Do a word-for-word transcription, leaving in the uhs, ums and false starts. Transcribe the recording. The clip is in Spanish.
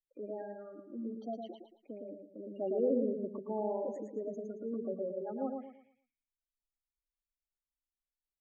era un muchacho que me salió y me dijo cómo existían esos asuntos del amor.